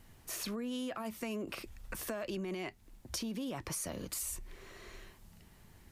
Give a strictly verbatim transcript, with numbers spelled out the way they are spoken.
three, I think, thirty-minute T V episodes.